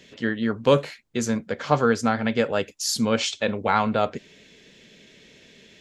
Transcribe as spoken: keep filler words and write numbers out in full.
Your your book isn't, the cover is not going to get like smushed and wound up